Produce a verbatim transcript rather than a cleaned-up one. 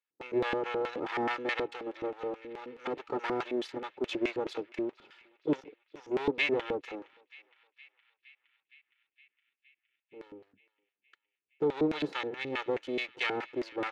या तो हाँ मैं तो मतलब आपका कार्य उससे मैं कुछ भी कर सकती हूँ, तो वो भी गलत है। तो वो मुझे समझ नहीं आता कि क्या किस बात